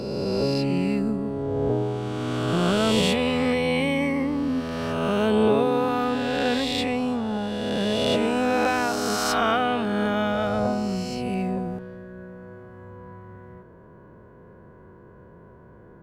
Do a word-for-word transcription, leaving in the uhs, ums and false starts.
you. I'm dreaming, I know I'm gonna dream, dream about the time I'm with you.